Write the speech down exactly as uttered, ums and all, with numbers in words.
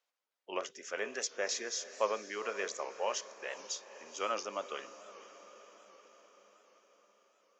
Les diferents espècies poden viure des del bosc dens fins zones de matoll.